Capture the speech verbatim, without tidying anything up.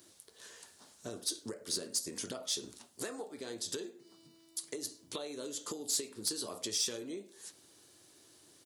uh, represents the introduction. Then what we're going to do is play those chord sequences I've just shown you.